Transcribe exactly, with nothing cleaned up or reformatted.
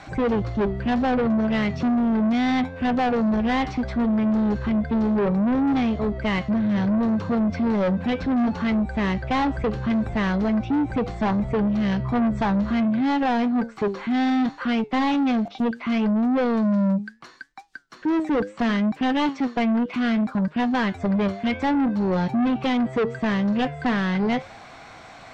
สิริกิติ์พระบรมราชินีนาถพระบรมราชชนนีพันปีหลวงเนื่องในโอกาสมหามงคลเฉลิมพระชนมพรรษาเก้าสิบพรรษาวันที่สิบสองสิงหาคมสองพันห้าร้อยหกสิบห้าภายใต้แนวคิดไทยนิยมเพื่อสืบสานพระราชปณิธานของพระบาทสมเด็จพระเจ้าอยู่หัวในการสืบสานรักษาและ